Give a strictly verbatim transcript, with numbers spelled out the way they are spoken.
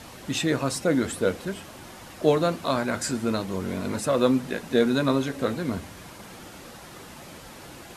bir şey hasta göstertir. Oradan ahlaksızlığına doğru yani. Mesela adamı devreden alacaklar değil mi?